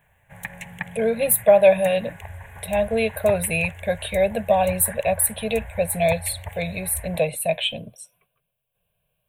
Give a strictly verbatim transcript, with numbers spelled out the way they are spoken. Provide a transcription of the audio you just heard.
Through his brotherhood, Tagliacozzi procured the bodies of executed prisoners for use in dissections.